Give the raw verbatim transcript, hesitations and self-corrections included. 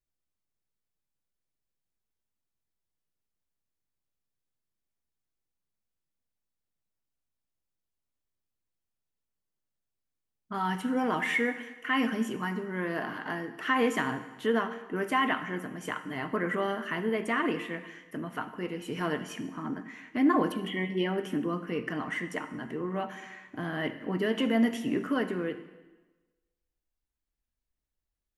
啊，就是说老师他也很喜欢，就是呃，他也想知道，比如说家长是怎么想的呀，或者说孩子在家里是怎么反馈这个学校的这情况的。哎，那我确实也有挺多可以跟老师讲的，比如说，呃，我觉得这边的体育课就是